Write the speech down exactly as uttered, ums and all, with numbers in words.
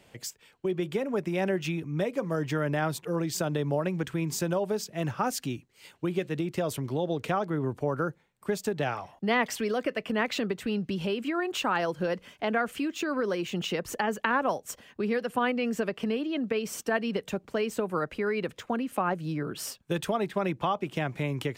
We begin with the energy mega merger announced early Sunday morning between Cenovus and Husky. We get the details from Global Calgary reporter Krista Dow. Next, we look at the connection between behavior in childhood and our future relationships as adults. We hear the findings of a Canadian-based study that took place over a period of twenty-five years. The twenty twenty Poppy campaign kicks